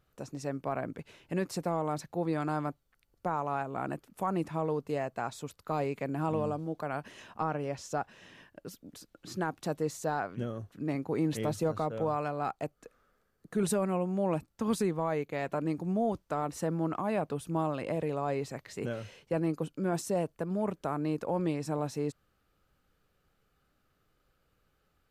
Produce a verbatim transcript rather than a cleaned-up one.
niin sen parempi. Ja nyt se tavallaan se kuvio on aivan päälaellaan, että fanit haluaa tietää susta kaiken, ne haluaa mm. olla mukana arjessa, Snapchatissa, no. niin kuin Instas Instas joka joo. puolella, että kyllä se on ollut mulle tosi vaikeaa niin kuin muuttaa se mun ajatusmalli erilaiseksi no. ja niin kuin myös se, että murtaa niitä omia sellaisia